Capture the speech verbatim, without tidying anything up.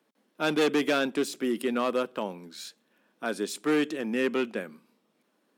And they began to speak in other tongues, as the Spirit enabled them.